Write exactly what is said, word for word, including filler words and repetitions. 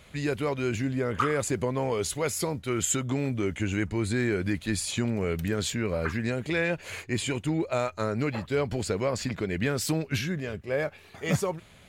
Obligatoire de Julien Clerc, c'est pendant soixante secondes que je vais poser des questions, bien sûr, à Julien Clerc et surtout à un auditeur pour savoir s'il connaît bien son Julien Clerc. Et sans